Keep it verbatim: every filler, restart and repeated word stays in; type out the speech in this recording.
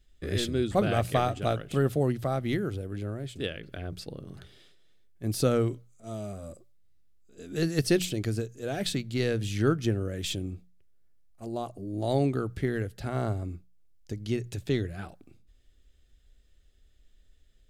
it moves probably back about, five, about three or four, five years every generation. Yeah, absolutely. And so uh, it, it's interesting because it, it actually gives your generation a lot longer period of time to get to figure it out.